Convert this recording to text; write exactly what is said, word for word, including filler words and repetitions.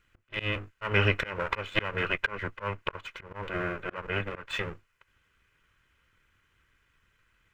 Et américain, bah, quand je dis américain, je parle particulièrement de, de l'Amérique latine.